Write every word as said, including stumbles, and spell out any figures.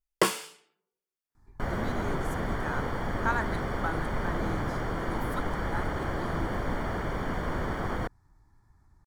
kala neɗɗo ɓanga ɓaleji ɓe foti arde ɓiyugo